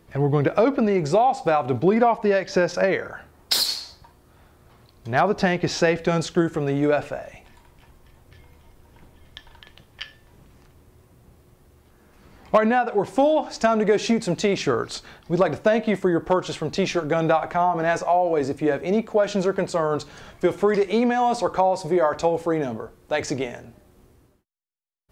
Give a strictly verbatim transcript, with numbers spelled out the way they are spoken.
And we're going to open the exhaust valve to bleed off the excess air. Now the tank is safe to unscrew from the U F A. All right, now that we're full, it's time to go shoot some t-shirts. We'd like to thank you for your purchase from T shirt gun dot com, and as always, if you have any questions or concerns, feel free to email us or call us via our toll-free number. Thanks again.